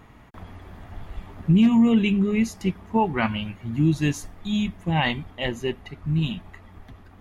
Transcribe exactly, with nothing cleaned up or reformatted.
Neurolinguistic programming uses E-prime as a technique.